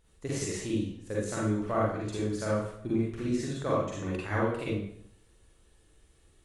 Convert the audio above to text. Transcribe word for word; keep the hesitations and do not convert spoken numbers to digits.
"This is he," said Samuel privately to himself, "whom it pleases God to make our king."